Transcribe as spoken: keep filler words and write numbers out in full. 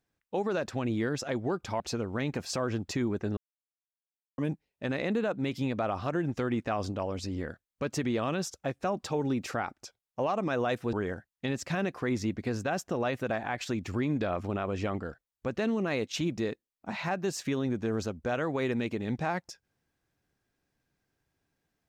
Over that twenty years, I worked hard to the rank of Sergeant two within the department, and I ended up making about one hundred thirty thousand dollars a year. But to be honest, I felt totally trapped. A lot of my life was career, and it's kind of crazy because that's the life that I actually dreamed of when I was younger. But then when I achieved it, I had this feeling that there was a better way to make an impact.